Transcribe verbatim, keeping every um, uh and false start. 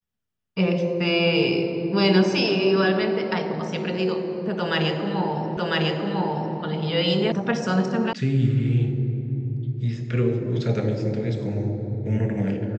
Este, bueno, sí, igualmente, ay, como siempre digo, te tomarían como, tomarían como conejillo de India. Esta persona está en blanco. Sí, y, pero, o sea, también siento que es como, como normal.